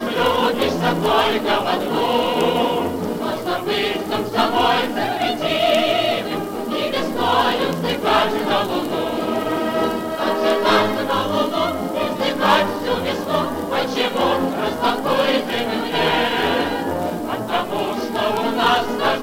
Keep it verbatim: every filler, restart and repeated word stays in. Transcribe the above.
Трудишься только в одном, можно быть комсомольцем ретивым и весною вздыхать на луну. Отжигаться на луну и вздыхать всю весну. Почему растолкуете мне? Потому что у нас